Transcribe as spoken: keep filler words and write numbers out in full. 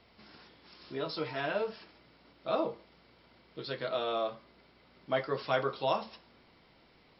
We also have, oh, looks like a uh, microfiber cloth.